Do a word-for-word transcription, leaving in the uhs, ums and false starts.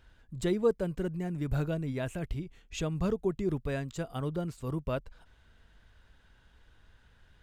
जैवतंत्रज्ञान विभागाने यासाठी शंभर कोटी रुपयांच्या अनुदान स्वरूपात